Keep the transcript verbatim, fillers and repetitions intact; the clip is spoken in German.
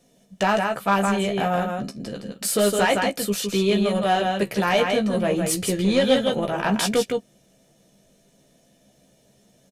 da, da quasi äh, zur Seite, Seite zu stehen oder begleiten oder inspirieren oder anstupsen.